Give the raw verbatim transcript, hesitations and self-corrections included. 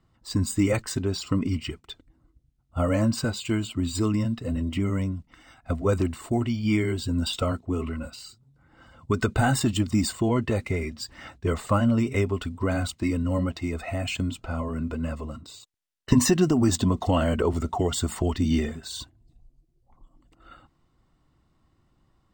since the exodus from Egypt. Our ancestors, resilient and enduring, have weathered forty years in the stark wilderness. With the passage of these four decades, they are finally able to grasp the enormity of Hashem's power and benevolence. Consider the wisdom acquired over the course of forty years.